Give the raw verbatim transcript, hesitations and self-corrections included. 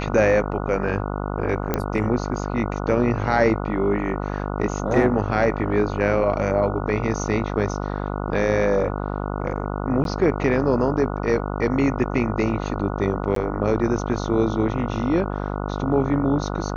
da época, né? É, tem músicas que estão em hype hoje. Esse é. termo hype mesmo já é, é algo bem recente, mas é, é, música, querendo ou não, de, é, é meio dependente do tempo. A maioria das pessoas hoje em dia costuma ouvir músicas